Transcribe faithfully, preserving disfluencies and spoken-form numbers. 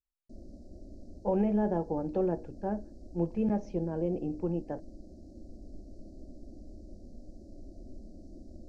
Honela dago antolatuta multinazionalen inpunitatea.